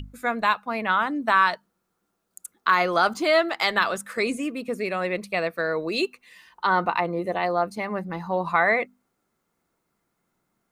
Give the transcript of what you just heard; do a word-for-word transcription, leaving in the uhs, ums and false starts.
from that point on that I loved him, and that was crazy because we'd only been together for a week. Um, but I knew that I loved him with my whole heart.